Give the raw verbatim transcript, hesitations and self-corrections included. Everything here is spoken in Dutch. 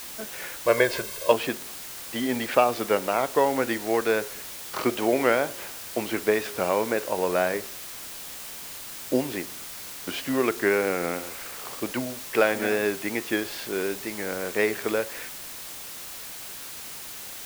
Maar mensen, als je die in die fase daarna komen, die worden gedwongen om zich bezig te houden met allerlei onzin. Bestuurlijke gedoe, kleine dingetjes, uh, dingen regelen.